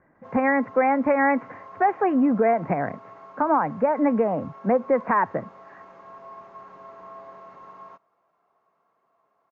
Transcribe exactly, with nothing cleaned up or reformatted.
Parents, grandparents, especially you grandparents. Come on, get in the game. Make this happen.